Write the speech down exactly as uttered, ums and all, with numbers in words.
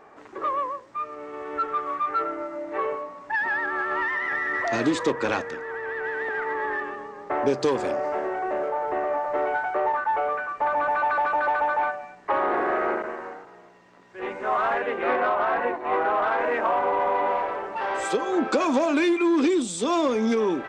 Aristocrata. Beethoven. Sou um cavaleiro risonho.